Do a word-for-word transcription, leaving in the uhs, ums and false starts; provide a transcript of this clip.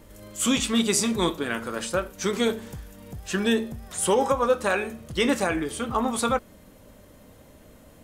Su içmeyi kesinlikle unutmayın arkadaşlar. Çünkü şimdi soğuk havada ter, gene terliyorsun ama bu sefer